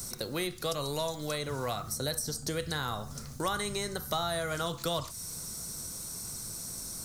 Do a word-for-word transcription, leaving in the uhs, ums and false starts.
that we've got a long way to run. So let's just do it now. Running in the fire and oh god.